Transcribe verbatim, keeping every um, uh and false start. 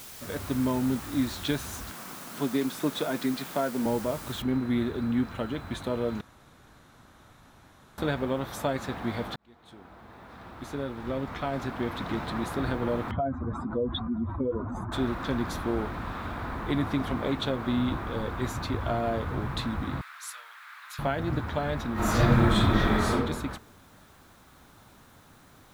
at the moment is just for them still to identify the mobile, because remember we're a new project, we started on, still have a lot of sites that we have to get to. We still have a lot of clients that we have to get to. We still have a lot of clients that has to go to the referrals, to the clinics for anything from H I V, uh, S T I or T B. So it's finding the clients and it's, we just